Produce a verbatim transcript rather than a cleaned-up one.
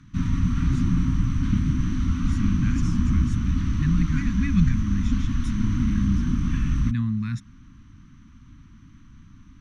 So that's how I'm trying to split. And like, we, we have a good relationship too. And, you know, in last